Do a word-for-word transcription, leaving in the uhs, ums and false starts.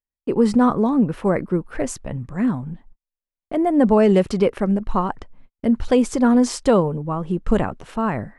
It was not long before it grew crisp and brown. And then the boy lifted it from the pot and placed it on a stone while he put out the fire.